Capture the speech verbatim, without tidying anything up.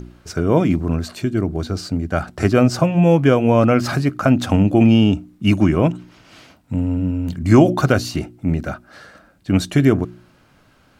그래서요, 이분을 스튜디오로 모셨습니다. 대전 성모병원을 사직한 전공의이고요. 음, 류오카다 씨입니다. 지금 스튜디오